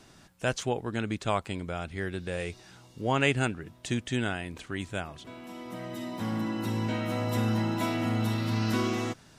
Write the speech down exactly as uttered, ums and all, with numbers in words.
That's what we're going to be talking about here today. one eight hundred two two nine three thousand.